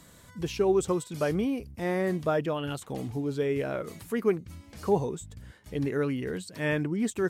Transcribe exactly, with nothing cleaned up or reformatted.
The show was hosted by me and by John Ascombe, who was a uh, frequent co-host in the early years, and we used to